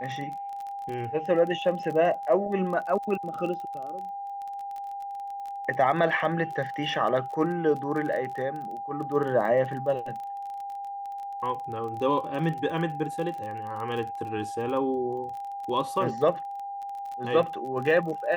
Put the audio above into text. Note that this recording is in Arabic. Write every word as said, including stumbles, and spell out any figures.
ماشي. مم. مسلسل ولاد الشمس ده اول ما اول ما خلص واتعرض اتعمل حملة تفتيش على كل دور الايتام وكل دور الرعاية في البلد. اه ده ده قامت ب- قامت برسالتها، يعني عملت الرسالة و... وأثرت. بالظبط أيوة. بالظبط وجابوا في